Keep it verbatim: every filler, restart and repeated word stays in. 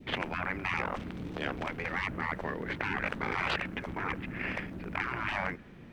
So let him down. And when the act back where we started, we asked him too much. So down